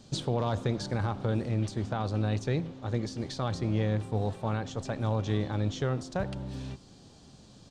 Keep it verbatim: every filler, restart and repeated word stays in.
For what I think is going to happen in two thousand eighteen. I think it's an exciting year for financial technology and insurance tech.